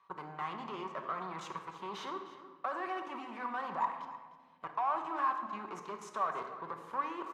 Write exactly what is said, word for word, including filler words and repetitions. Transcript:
within ninety days of earning your certification, or they're going to give you your money back. And all you have to do is get started with a free